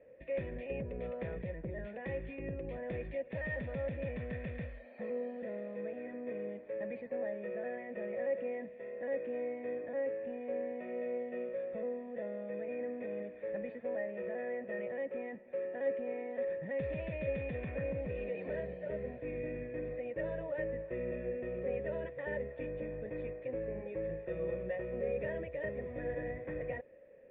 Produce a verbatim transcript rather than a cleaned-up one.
Getting me more, I'm gonna feel like you. Wanna waste your time again. Hold on, wait a minute. Ambitious, so why you lying? Tell me again, again, again. Hold on, wait a minute. Ambitious, so why you lying? Tell me again, again, again. You must so confused. Say you don't know what to do. Say you don't know how to treat you, but you continue to go on back. Now you gotta make up your mind. I got